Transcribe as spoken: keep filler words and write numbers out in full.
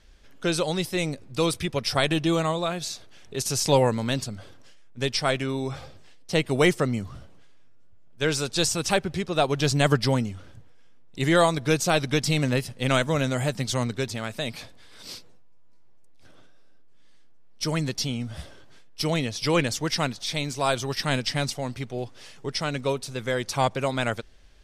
Because the only thing those people try to do in our lives is to slow our momentum. They try to take away from you. There's a, just the type of people that would just never join you. If you're on the good side, the good team, and they, you know, everyone in their head thinks they're on the good team, I think. Join the team. Join us. Join us. We're trying to change lives. We're trying to transform people. We're trying to go to the very top. It don't matter if it's